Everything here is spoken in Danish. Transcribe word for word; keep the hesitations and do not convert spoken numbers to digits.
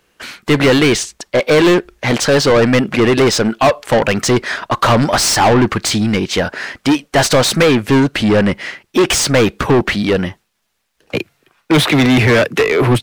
Det bliver læst af alle halvtreds-årige mænd, bliver det læst som en opfordring til at komme og savle på teenager. Det, der står smag ved pigerne, ikke smag på pigerne. Hey, nu skal vi lige høre, det, husk,